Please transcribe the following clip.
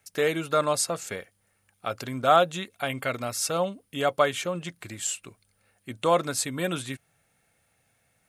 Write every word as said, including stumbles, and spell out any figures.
mistérios da nossa fé, a Trindade, a Encarnação e a Paixão de Cristo, e torna-se menos difícil